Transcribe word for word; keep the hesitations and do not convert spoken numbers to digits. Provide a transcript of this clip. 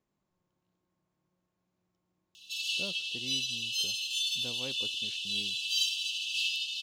Так средненько, давай посмешней.